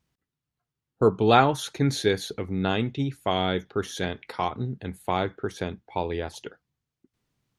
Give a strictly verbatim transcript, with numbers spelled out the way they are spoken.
Her blouse consists of ninety-five percent cotton and five percent polyester.